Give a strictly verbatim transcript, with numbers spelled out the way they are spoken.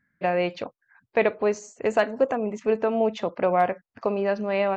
de hecho, pero pues es algo que también disfruto mucho, probar comidas nuevas